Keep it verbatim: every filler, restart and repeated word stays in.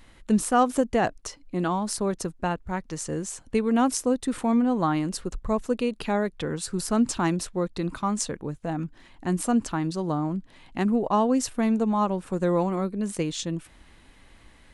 Themselves adept in all sorts of bad practices, they were not slow to form an alliance with profligate characters who sometimes worked in concert with them, and sometimes alone, and who always framed the model for their own organization.